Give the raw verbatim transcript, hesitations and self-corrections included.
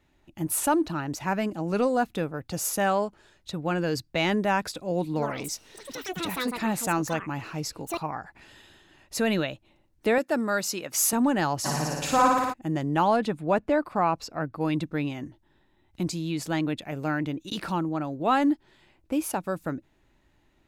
and sometimes having a little left over to sell to one of those bandaxed old lorries, which actually kind of sounds like my high school car. So anyway, they're at the mercy of someone else who has a truck and the knowledge of what their crops are going to bring in. And to use language I learned in Econ one oh one, they suffer from